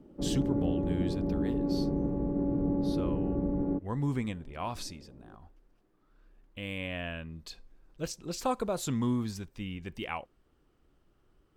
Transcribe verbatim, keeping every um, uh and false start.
Super Bowl news that there is. So we're moving into the off season now, and let's let's talk about some moves that the that the out